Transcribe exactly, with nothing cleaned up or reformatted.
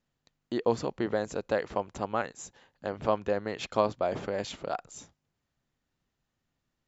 it also prevents attacks from termites and from damage caused by flash floods